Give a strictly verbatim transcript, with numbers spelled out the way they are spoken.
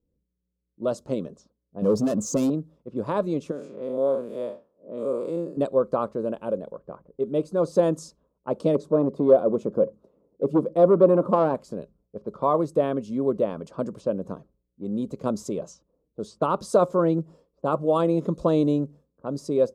less payments. I know, isn't that insane? If you have the insurance network doctor than an out-of-network doctor. It makes no sense. I can't explain it to you. I wish I could. If you've ever been in a car accident, if the car was damaged, you were damaged one hundred percent of the time. You need to come see us. So stop suffering. Stop whining and complaining. Come see us.